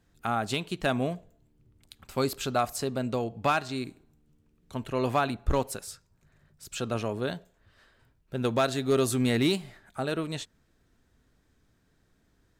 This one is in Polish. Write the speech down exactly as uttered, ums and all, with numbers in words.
A dzięki temu twoi sprzedawcy będą bardziej kontrolowali proces sprzedażowy, będą bardziej go rozumieli, ale również